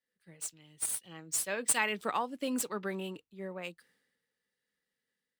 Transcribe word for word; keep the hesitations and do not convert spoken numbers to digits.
Christmas, and I'm so excited for all the things that we're bringing your way.